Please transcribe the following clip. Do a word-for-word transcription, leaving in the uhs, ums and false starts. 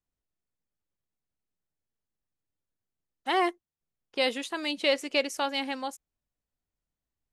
É, que é justamente esse que eles fazem a remoção.